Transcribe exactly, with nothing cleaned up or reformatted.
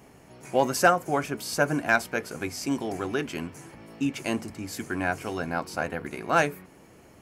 While the South worships seven aspects of a single religion, each entity supernatural and outside everyday life,